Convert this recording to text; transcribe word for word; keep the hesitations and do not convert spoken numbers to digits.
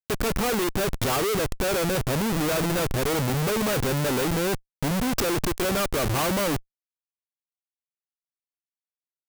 કથા લેખક જાવેદ અખ્તર અને હની હિરાનીના ઘરે મુંબઈમાં જન્મ લઈને હિન્દી ચલચિત્રના પ્રભાવમાં